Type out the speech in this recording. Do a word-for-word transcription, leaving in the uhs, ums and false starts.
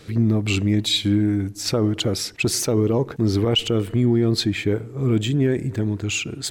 winno brzmieć cały czas, przez cały rok, zwłaszcza w miłującej się rodzinie i temu też